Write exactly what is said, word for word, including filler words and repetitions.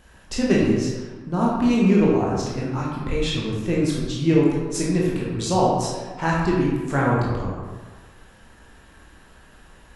Timidity, not being utilized in occupation with things which yield significant results, have to be frowned upon.